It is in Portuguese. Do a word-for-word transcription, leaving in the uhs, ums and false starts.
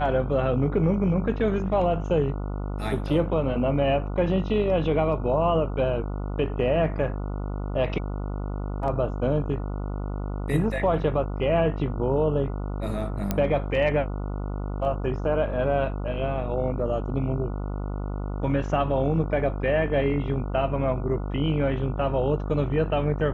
Caramba, eu nunca, nunca, nunca tinha ouvido falar disso aí. Ah, Eu tinha, então. pô, na na minha época a gente eh, jogava bola, pe- peteca, é, que bastante. Os Peteca. esportes é basquete, vôlei, Aham, aham. pega-pega. Nossa, isso era, era, era onda lá, todo mundo começava um no pega-pega, aí juntava mais um grupinho, aí juntava outro, quando via tava um intervalo.